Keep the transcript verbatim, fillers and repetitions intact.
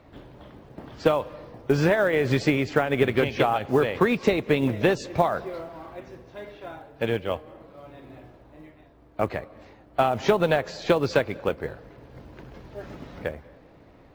So this is Harry, as you see, he's trying to get a good shot. We're pre-taping this part. It's a tight shot. I do, Joel. Okay. Uh, show the next, show the second clip here. Okay.